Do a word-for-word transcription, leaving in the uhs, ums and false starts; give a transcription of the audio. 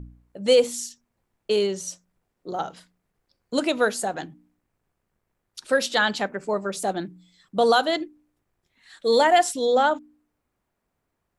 This is love. Look at verse seven. First John chapter four, verse seven. Beloved, let us love